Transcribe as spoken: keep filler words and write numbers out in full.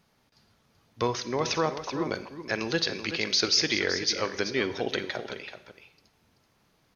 Both Northrop Grumman and Litton became subsidiaries of the new holding company.